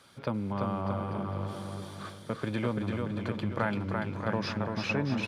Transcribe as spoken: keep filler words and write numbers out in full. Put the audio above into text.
Там, там, там определенным, определенным таким правильным, правильным, хорошим отношением.